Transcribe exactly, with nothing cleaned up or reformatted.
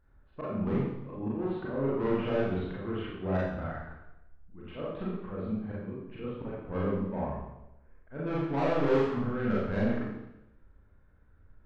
Suddenly a little scarlet rodeshad discovers her black back, which up to the present had looked just like part of the bottom, and they fly away from her in a panic of